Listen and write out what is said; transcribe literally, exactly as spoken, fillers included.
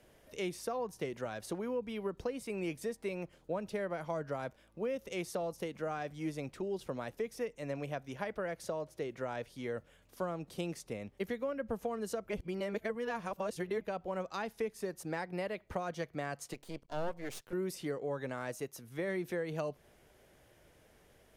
a solid state drive. So we will be replacing the existing one terabyte hard drive with a solid state drive using tools from iFixit, and then we have the HyperX solid state drive here from Kingston. If you're going to perform this upgrade, be named every help us reduce up one of iFixit's magnetic project mats to keep all of your screws here organized. It's very, very helpful.